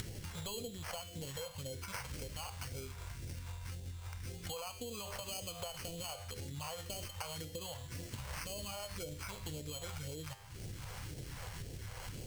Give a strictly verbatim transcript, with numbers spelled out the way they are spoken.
दोन दिवसात निर्णय होण्याची शक्यता आहे. सोलापूर लोकसभा मतदारसंघात महाविकास आघाडीकडून सौ महाराज यांची उमेदवारी जाहीर झाली.